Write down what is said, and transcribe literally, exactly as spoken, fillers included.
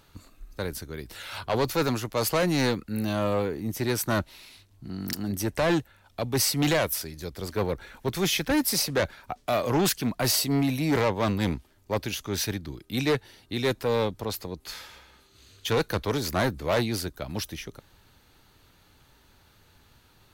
старается говорить. А вот в этом же послании э, интересна э, деталь, об ассимиляции идет разговор. Вот вы считаете себя русским ассимилированным в латышскую среду? Или, или это просто вот человек, который знает два языка? Может, еще как?